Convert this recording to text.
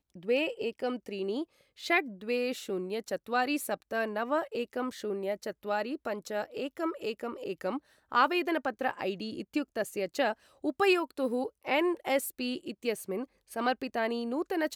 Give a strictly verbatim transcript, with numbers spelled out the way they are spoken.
द्वे एकं त्रीणि षट् द्वे शून्य चत्वारि सप्त नव एकं शून्य चत्वारि पञ्च एकं एकं एकं आवेदनपत्र ऐडी इत्युक्तस्य च उपयोक्तुः एन्.एस्.पी. इत्यस्मिन् समर्पितानि नूतन